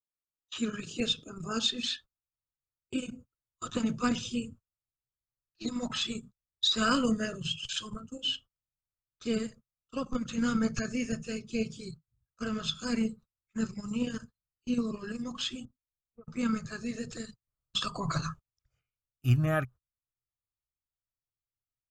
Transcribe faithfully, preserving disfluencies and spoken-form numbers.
χειρουργικές επεμβάσεις ή όταν υπάρχει λίμωξη σε άλλο μέρος του σώματος και τρόπον τι να μεταδίδεται και εκεί. Παραδείγματος χάρη πνευμονία ή ορολίμωξη, η οποία μεταδίδεται στα κόκαλα. Είναι αρκετά